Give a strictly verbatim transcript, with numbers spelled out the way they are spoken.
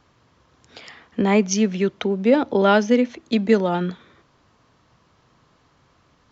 найди в ютубе лазарев и билан